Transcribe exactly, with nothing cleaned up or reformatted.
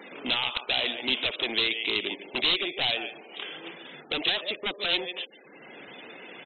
Nachteil mit auf den Weg geben. Im Gegenteil, wenn vierzig Prozent